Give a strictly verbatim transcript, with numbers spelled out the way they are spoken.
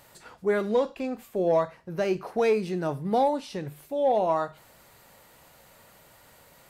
We're looking for the equation of motion for